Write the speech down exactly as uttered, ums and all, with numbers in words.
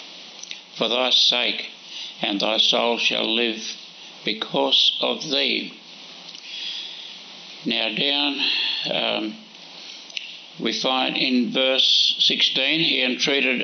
For thy sake, and thy soul shall live because of thee. Now down um, we find in verse sixteen, he entreated